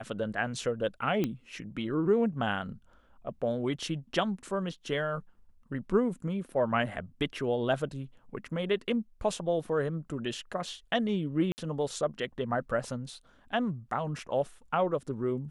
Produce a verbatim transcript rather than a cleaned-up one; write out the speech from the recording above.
confident answer that I should be a ruined man, upon which he jumped from his chair, reproved me for my habitual levity, which made it impossible for him to discuss any reasonable subject in my presence, and bounced off out of the room